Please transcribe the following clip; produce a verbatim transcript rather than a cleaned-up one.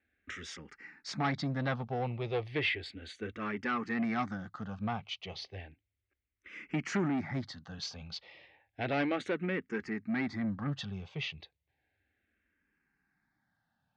Trisselt, smiting the Neverborn with a viciousness that I doubt any other could have matched just then. He truly hated those things, and I must admit that it made him brutally efficient.